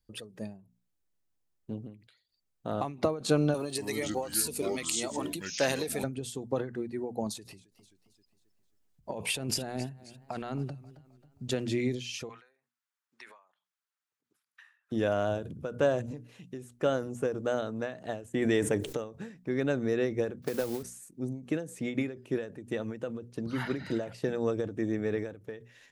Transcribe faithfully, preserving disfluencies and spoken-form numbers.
चलते हैं। हम्म, हाँ। अमिताभ बच्चन ने अपनी जिंदगी में बहुत सी फिल्में की हैं, उनकी पहली फिल्म जो सुपर हिट हुई थी वो कौन सी थी? ऑप्शंस हैं आनंद, जंजीर, शोले, दीवार। यार पता है इसका आंसर ना मैं ऐसे ही दे सकता हूँ, क्योंकि ना मेरे घर पे ना वो स- उनकी ना सीडी रखी रहती थी, अमिताभ बच्चन की पूरी कलेक्शन हुआ करती थी मेरे घर पे।